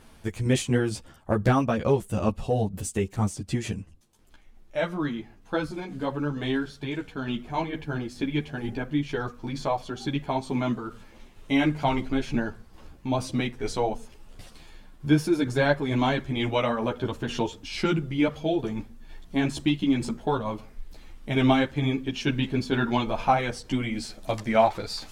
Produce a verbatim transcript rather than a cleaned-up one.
The commissioners are bound by oath to uphold the state constitution. Every president, governor, mayor, state attorney, county attorney, city attorney, deputy sheriff, police officer, city council member, and county commissioner must make this oath. This is exactly, in my opinion, what our elected officials should be upholding and speaking in support of. And in my opinion, it should be considered one of the highest duties of the office.